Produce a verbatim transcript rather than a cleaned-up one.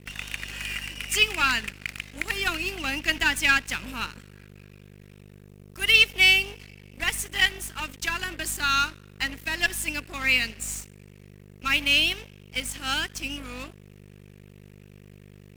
今晚我会用英文跟大家讲话。Good evening, residents of Jalan Besar and fellow Singaporeans. My name is He Ting Ru.